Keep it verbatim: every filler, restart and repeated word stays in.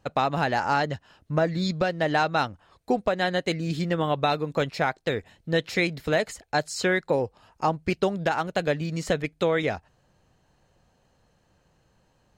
pamahalaan maliban na lamang kung pananatilihin ng mga bagong contractor na Tradeflex at Serco ang pitong daang tagalini sa Victoria.